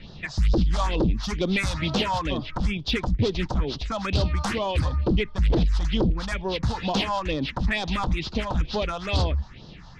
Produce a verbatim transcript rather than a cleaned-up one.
Yallin', Jigga man be ballin'. These chicks pigeon toed, some of them be crawlin'. Get the best of you whenever I put my all in. Have my bitch calling for the Lord.